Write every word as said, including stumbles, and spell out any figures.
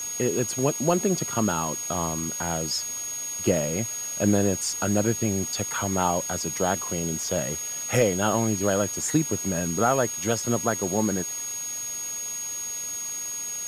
it, it's one, one thing to come out um, as gay, and then it's another thing to come out as a drag queen and say, hey, not only do I like to sleep with men, but I like dressing up like a woman.